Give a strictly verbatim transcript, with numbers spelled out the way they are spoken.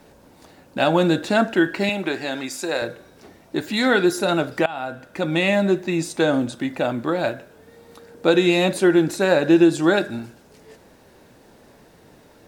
Now when the tempter came to him, he said, "If you are the Son of God, command that these stones become bread." But he answered and said, "It is written,